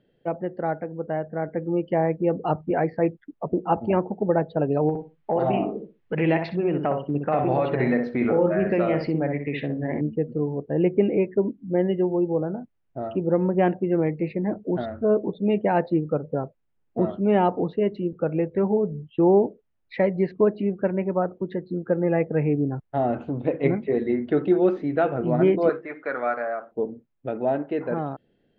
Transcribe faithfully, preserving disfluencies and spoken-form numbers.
आपने त्राटक बताया, त्राटक में क्या है कि अब आपकी आई साइट, आपकी आंखों को बड़ा अच्छा लगेगा वो, और भी हाँ रिलैक्स भी मिलता है उसमें, का काफी बहुत कुछ है। रिलैक्स फील और होता भी है कई ऐसा। ऐसी मेडिटेशन है इनके थ्रू होता है, लेकिन एक मैंने जो वही बोला ना कि हाँ ब्रह्म ज्ञान की जो मेडिटेशन है हाँ उसका, उसमें क्या अचीव करते हो आप, हाँ उसमें आप उसे अचीव कर लेते हो जो शायद जिसको अचीव करने के बाद कुछ अचीव करने लायक रहे भी ना, हाँ है ना। एक्चुअली क्योंकि वो सीधा भगवान ये को चीज, अचीव करवा रहा है आपको, भगवान के दर्शन। हाँ